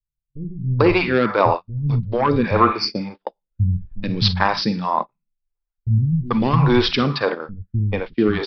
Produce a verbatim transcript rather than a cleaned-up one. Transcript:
Lady Arabella looked more than ever disdainful, and was passing on. The mongoose jumped at her in a furious